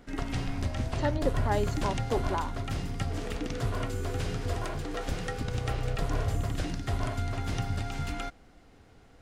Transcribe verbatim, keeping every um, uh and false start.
Tell me the price of Tokla.